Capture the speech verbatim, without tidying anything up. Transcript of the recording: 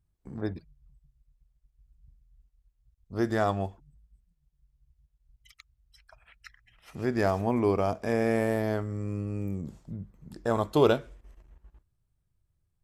Vedi- vediamo, vediamo. Allora, ehm, è un attore?